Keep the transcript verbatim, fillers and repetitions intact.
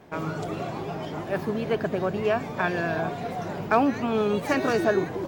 Subir de categoría al, a un, un centro de salud.